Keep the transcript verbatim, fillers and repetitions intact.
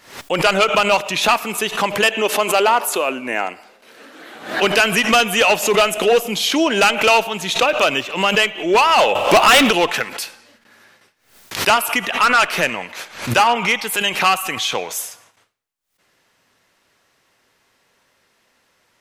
Und dann hört man noch, die schaffen es sich komplett nur von Salat zu ernähren. Und dann sieht man sie auf so ganz großen Schuhen langlaufen und sie stolpern nicht. Und man denkt, wow, beeindruckend. Das gibt Anerkennung. Darum geht es in den Castingshows.